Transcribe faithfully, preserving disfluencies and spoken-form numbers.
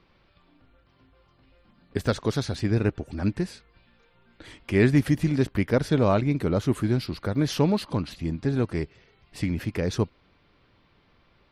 Estas cosas así de repugnantes, que es difícil de explicárselo a alguien que lo ha sufrido en sus carnes, ¿somos conscientes de lo que significa eso